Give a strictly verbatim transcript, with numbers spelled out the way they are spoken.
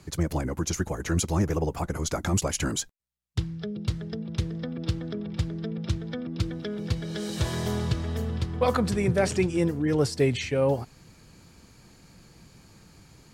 may apply. No purchase required. Terms apply. Available at pocket host dot com slash terms. Welcome to the Investing in Real Estate show.